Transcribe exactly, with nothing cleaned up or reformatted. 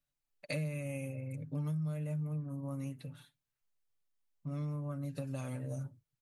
Eh, unos muebles muy, muy bonitos, muy, muy bonitos, la verdad.